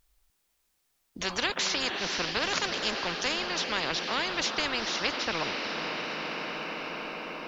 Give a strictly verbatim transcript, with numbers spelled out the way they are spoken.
De drugs sieten ferburgen yn konteners mei as einbestimming Switserlân.